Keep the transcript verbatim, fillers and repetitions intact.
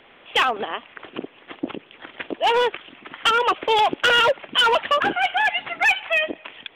Down there. Uh, I'm a four. Ow! Ow! I can't. Oh my God! It's a rapist!